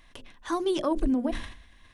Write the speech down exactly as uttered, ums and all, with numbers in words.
Help me open the window.